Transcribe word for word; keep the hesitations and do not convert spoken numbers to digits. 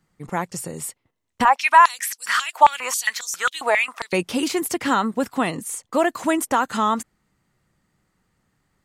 practices. Pack your bags with high-quality essentials you'll be wearing for vacations to come with Quince. Go to quince dot com.